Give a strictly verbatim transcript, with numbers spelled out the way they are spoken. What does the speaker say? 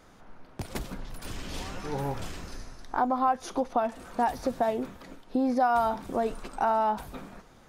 Oh. I'm a hard scopper, that's the thing. He's a, like, a